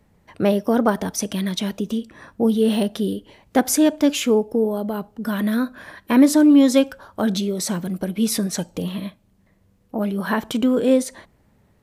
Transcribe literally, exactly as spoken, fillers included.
मैं एक और बात आपसे कहना चाहती थी, वो ये है कि तब से अब तक शो को अब आप गाना अमेज़ॉन म्यूज़िक और जियो सावन पर भी सुन सकते हैं। All you have to do is